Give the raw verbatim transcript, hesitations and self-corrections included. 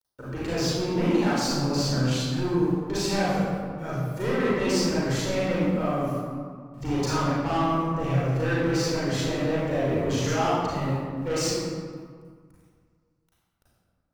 because we may have some listeners who just have a very basic understanding of the atomic bomb. They have a very basic understanding that it was dropped in basic